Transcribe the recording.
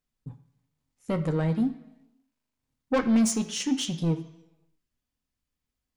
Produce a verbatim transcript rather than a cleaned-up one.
said the lady. What message should she give?